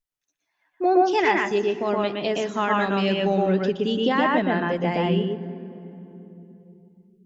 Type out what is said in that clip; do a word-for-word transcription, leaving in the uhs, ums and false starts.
ممکن است یک فرم اظهارنامه گمرک دیگر به من بدهید؟